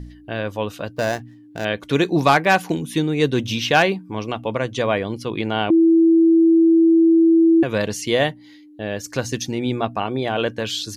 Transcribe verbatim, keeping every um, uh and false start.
Wolf E T, który, uwaga, funkcjonuje do dzisiaj. Można pobrać działającą i na wersję z klasycznymi mapami, ale też z